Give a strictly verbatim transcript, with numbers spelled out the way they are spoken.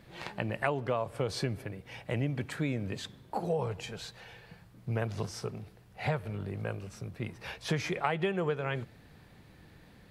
and the Elgar First Symphony, and in between this gorgeous Mendelssohn, heavenly Mendelssohn piece. So she, I don't know whether I'm